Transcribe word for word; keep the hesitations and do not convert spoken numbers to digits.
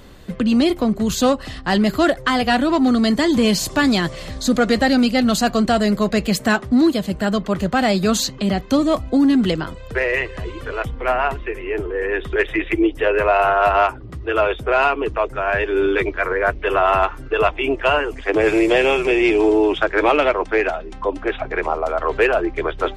Primer concurso al mejor algarrobo monumental de España. Su propietario Miguel nos ha contado en COPE que está muy afectado porque para ellos era todo un emblema. Bé, ahir per l'esprà serien les, les sis i mitja de la, de la vesprà, me toca l'encarregat de la, de la finca, el que sé més ni menys me diu, s'ha cremat la garrofera. Dic, com que s'ha cremat la garrofera? Dic, que m'estàs